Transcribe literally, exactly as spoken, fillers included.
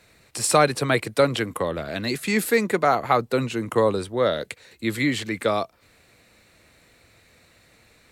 decided to make a dungeon crawler. And if you think about how dungeon crawlers work, you've usually got